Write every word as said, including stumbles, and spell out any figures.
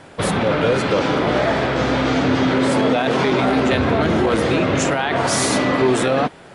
Motors dot com. So that, ladies and gentlemen, was the Trax Cruiser.